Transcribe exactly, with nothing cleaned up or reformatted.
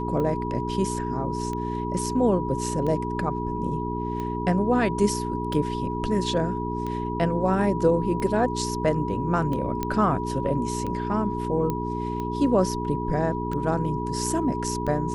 collect at his house, a small but select company, and why this would give him pleasure, and why, though he grudged spending money on cards or anything harmful, he was prepared to run into some expense